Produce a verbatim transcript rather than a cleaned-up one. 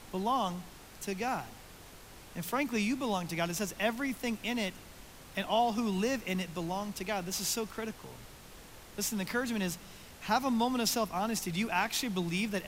belong to God. And frankly, you belong to God. It says everything in it and all who live in it belong to God. This is so critical. Listen, the encouragement is have a moment of self-honesty. Do you actually believe that